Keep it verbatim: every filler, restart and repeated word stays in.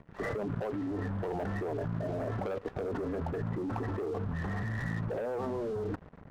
c'è un po' di misinformazione, eh, quella che sta vedendo in questi, in questi ore. Eh,